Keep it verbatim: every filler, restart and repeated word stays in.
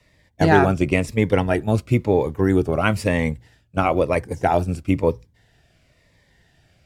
everyone's yeah. against me. But I'm like, most people agree with what I'm saying, not what like the thousands of people